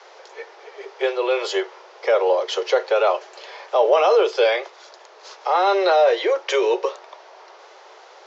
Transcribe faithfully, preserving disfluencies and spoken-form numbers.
in the Lindsay catalog, so check that out. Now, one other thing, on uh, YouTube,